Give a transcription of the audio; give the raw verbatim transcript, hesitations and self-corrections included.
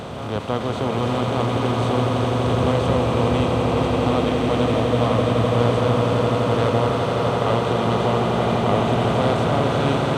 গ্ৰেপ্তাৰ কৰিছে উলনি থানালৈ নিশ্চয় উলনি থানাত ইতিমধ্যে মহকুমা আৰক্ষী বিষয়া আছে, আৰক্ষী বিভাগৰ আৰক্ষী বিষয়া আছে আৰু সেই